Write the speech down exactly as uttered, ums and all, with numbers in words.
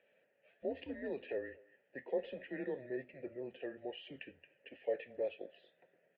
Mostly military, they concentrated on making the military more suited to fighting battles.